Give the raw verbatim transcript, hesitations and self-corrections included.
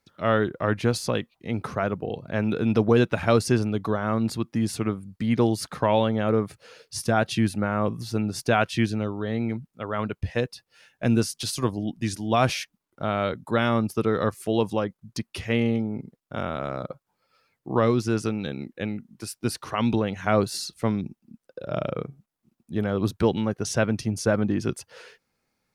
are are just like incredible, and and the way that the house is and the grounds with these sort of beetles crawling out of statues' mouths, and the statues in a ring around a pit, and this just sort of l- these lush uh grounds that are, are full of like decaying uh roses and and and this this crumbling house from uh you know it was built in like the seventeen seventies. It's